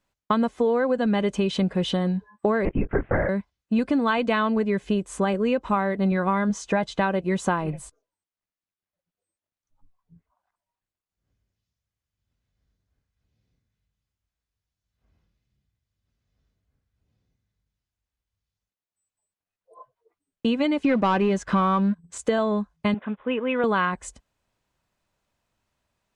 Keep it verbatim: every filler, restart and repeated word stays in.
on the floor with a meditation cushion, or if you prefer, you can lie down with your feet slightly apart and your arms stretched out at your sides. Even if your body is calm, still, and completely relaxed,